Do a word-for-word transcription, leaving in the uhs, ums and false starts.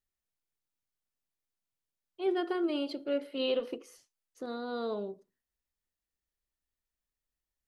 Exatamente, eu prefiro ficção.